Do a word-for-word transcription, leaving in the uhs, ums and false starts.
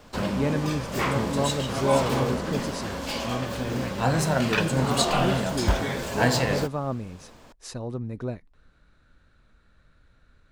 The enemies did not long observe his criticism. 많은 사람들은 존중시키는 안실에서. Of armies seldom neglect.